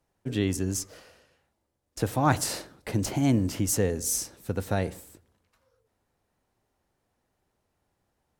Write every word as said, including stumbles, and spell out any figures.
of Jesus to fight, contend, he says, for the faith.